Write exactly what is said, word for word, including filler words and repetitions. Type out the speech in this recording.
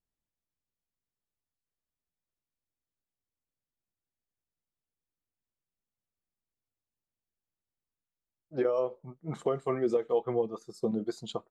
Ja, ein Freund von mir sagt auch immer, dass es so eine Wissenschaft